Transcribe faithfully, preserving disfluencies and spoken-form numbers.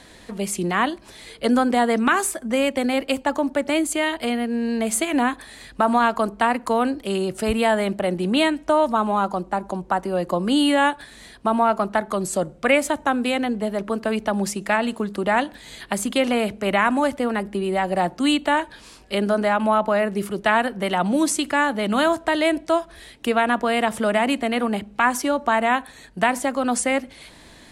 vecinal, en donde además de tener esta competencia en escena, vamos a contar con eh, feria de emprendimiento, vamos a contar con patio de comida, vamos a contar con sorpresas también en, desde el punto de vista musical y cultural, así que les esperamos. Esta es una actividad gratuita en donde vamos a poder disfrutar de la música, de nuevos talentos que van a poder aflorar y tener un espacio para darse a conocer.